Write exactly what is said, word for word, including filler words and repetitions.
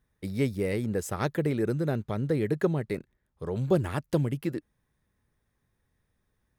அய்யய்ய! இந்த சாக்கடையில இருந்து நான் பந்த எடுக்க மாட்டேன். ரொம்ப நாத்தமடிக்குது.